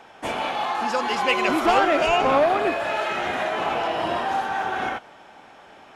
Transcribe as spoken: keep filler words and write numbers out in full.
He's on. He's making a he's phone on his call. phone.